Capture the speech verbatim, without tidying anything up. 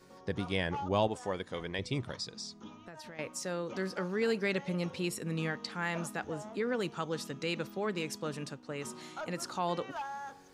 that began well before the COVID nineteen crisis. That's right. So there's a really great opinion piece in the New York Times that was eerily published the day before the explosion took place, and it's called